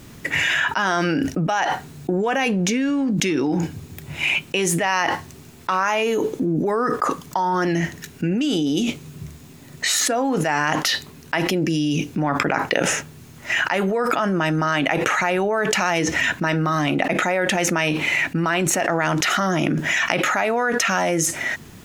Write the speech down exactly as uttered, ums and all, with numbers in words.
Um, but what I do do is that I work on me so that I can be more productive. I work on my mind. I prioritize my mind. I prioritize my mindset around time. I prioritize